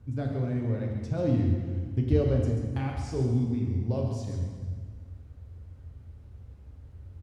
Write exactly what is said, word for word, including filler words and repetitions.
He's not going anywhere. And I can tell you that Gail Benson absolutely loves him.